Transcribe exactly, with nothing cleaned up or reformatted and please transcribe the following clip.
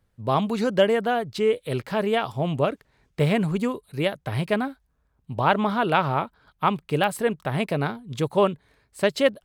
ᱵᱟᱢ ᱵᱩᱡᱷᱟᱹᱣ ᱫᱟᱲᱮᱭᱟᱫᱟ ᱡᱮ ᱮᱞᱠᱷᱟ ᱨᱮᱭᱟᱜ ᱦᱳᱢᱳᱣᱟᱨᱠ ᱛᱮᱦᱮᱧ ᱦᱩᱭᱩᱜ ᱨᱮᱭᱟᱜ ᱛᱟᱦᱮᱸ ᱠᱟᱱᱟ ? ᱵᱟᱨ ᱢᱟᱦᱟ ᱞᱟᱦᱟ ᱟᱢ ᱠᱮᱞᱟᱥ ᱨᱮᱢ ᱛᱟᱦᱮᱸ ᱠᱟᱱᱟ ᱡᱚᱠᱷᱚᱱ ᱥᱟᱪᱮᱫ